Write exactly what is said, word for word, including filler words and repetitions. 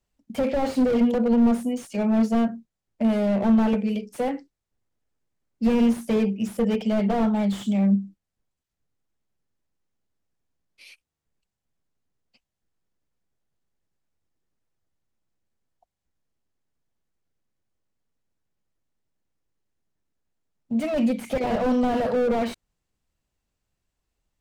Tekrar şimdi elimde bulunmasını istiyorum. O yüzden e, onlarla birlikte yeni listeyi, listedekileri de almayı düşünüyorum. Değil mi? Git gel onlarla uğraş.